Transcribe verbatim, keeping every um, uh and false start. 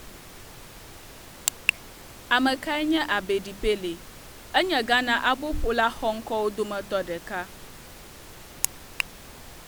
Ame kae nye Abedi Pele. Enye Ghana aboƒola xɔŋkɔwo dometɔ ɖeka.